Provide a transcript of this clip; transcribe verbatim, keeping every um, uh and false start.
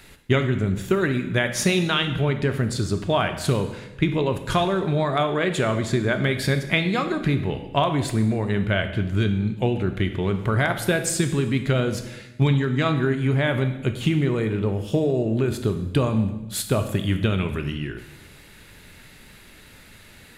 younger than thirty, that same nine-point difference is applied. So people of color, more outrage, obviously that makes sense, and younger people, obviously more impacted than older people. And perhaps that's simply because when you're younger, you haven't accumulated a whole list of dumb stuff that you've done over the years.